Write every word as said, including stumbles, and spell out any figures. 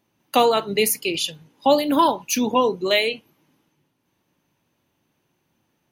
Call out on this occasion: Hole in hole, true hole, Blay!